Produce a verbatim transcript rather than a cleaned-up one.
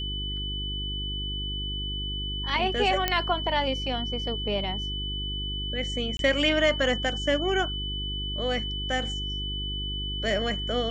Ay, es que es Entonces, una contradicción, si supieras. pues sí, ser libre pero estar seguro o estar, s- o esto,